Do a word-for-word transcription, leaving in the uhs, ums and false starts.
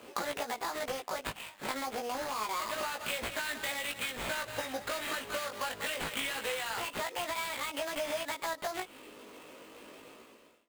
खुल के बताओ मुझे, कुछ समझ नहीं आ रहा। पाकिस्तान तहरीक इंसाफ को मुकम्मल तौर पर क्रैश किया गया। छोटे बड़ा मुझे ये बताओ तुम